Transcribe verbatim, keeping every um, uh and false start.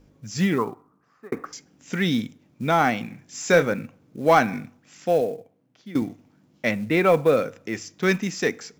zero six three nine seven one four Q and date of birth is twenty-six